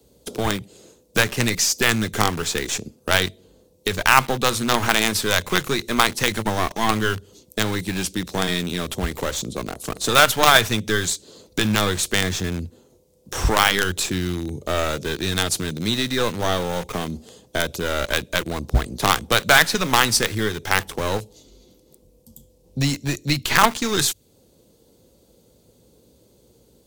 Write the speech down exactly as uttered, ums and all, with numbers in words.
point that can extend the conversation, right? If Apple doesn't know how to answer that quickly, it might take them a lot longer, and we could just be playing, you know, twenty questions on that front. So that's why I think there's been no expansion prior to uh, the, the announcement of the media deal, and why it will all come at, uh, at at one point in time. But back to the mindset here of the Pac twelve, the, the, the calculus